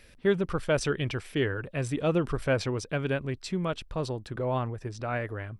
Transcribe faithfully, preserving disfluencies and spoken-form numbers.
Here the professor interfered, as the other professor was evidently too much puzzled to go on with his diagram.